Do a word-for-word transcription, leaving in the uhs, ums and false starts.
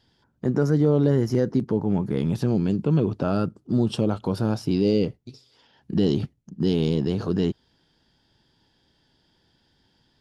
Entonces yo les decía tipo como que en ese momento me gustaban mucho las cosas así de, de, dis- de, de, de